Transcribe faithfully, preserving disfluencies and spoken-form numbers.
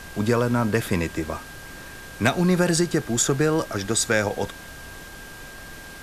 udělena definitiva. Na univerzitě působil až do svého odchodu